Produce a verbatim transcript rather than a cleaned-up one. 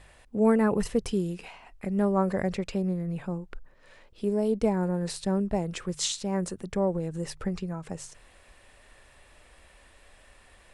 Worn out with fatigue, and no longer entertaining any hope, he lay down on a stone bench which stands at the doorway of this printing office.